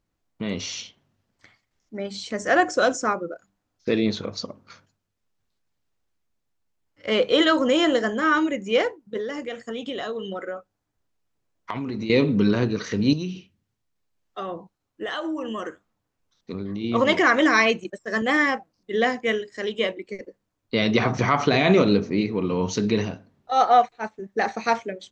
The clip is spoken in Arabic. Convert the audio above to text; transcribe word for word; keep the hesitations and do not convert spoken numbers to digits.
ماشي. مش هسألك سؤال صعب بقى. سأليني سؤال صعب. آه، ايه الأغنية اللي غناها عمرو دياب باللهجة الخليجي لأول مرة؟ عمرو دياب باللهجة الخليجي. اه، لأول مرة. أغنية خليجي. كان عاملها عادي بس غناها باللهجة الخليجي قبل كده. يعني دي في حفلة يعني ولا في ايه ولا هو مسجلها؟ اه اه، في حفلة، لا في حفلة مش